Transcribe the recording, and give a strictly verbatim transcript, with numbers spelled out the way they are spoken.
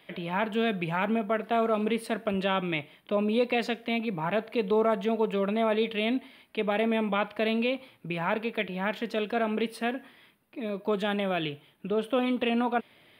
कटिहार जो है बिहार में पड़ता है और अमृतसर पंजाब में। तो हम ये कह सकते हैं कि भारत के दो राज्यों को जोड़ने वाली ट्रेन के बारे में हम बात करेंगे, बिहार के कटिहार से चलकर अमृतसर को जाने वाली। दोस्तों इन ट्रेनों का